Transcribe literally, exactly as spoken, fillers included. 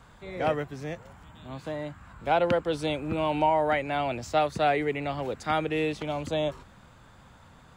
Yeah. Gotta represent. You know what I'm saying? Gotta represent. We on Mall right now on the south side. You already know how what time it is. You know what I'm saying?